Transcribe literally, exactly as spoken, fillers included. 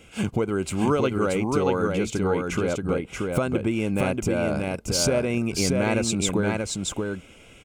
whether it's really whether great it's really or great just a great trip. Just a great trip. Fun to be in that, uh, in that uh, setting in setting Madison Square. In Madison Square